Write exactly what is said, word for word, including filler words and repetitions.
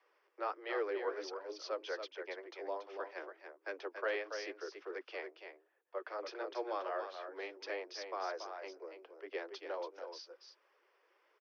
Not merely were his own subjects beginning to long for him, and to pray in secret for the king, but continental monarchs who maintained spies in England began to know of this.